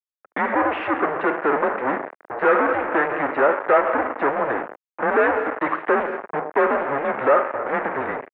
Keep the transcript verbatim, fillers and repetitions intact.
एकोणीसशे पंच्याहत्तर मध्ये जागतिक बँकेच्या तांत्रिक चमूने रिलायन्स टेक्सटाईल्स उत्पादन युनिटला भेट दिली.